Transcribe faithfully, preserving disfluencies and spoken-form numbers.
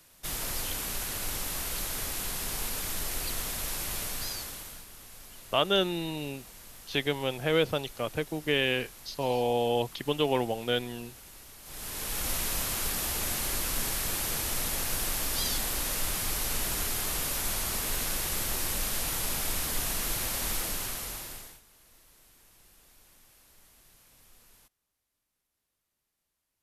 나는 지금은 해외 사니까 태국에서 기본적으로 먹는